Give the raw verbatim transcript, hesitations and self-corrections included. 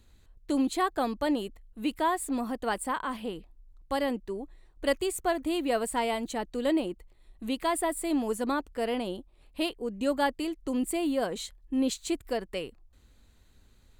तुमच्या कंपनीत विकास महत्त्वाचा आहे, परंतु प्रतिस्पर्धी व्यवसायांच्या तुलनेत विकासाचे मोजमाप करणे हे उद्योगातील तुमचे यश निश्चित करते.